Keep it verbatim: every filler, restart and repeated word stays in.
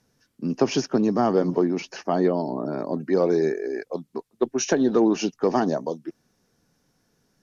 To wszystko niebawem, bo już trwają odbiory, dopuszczenie do użytkowania, bo odbiór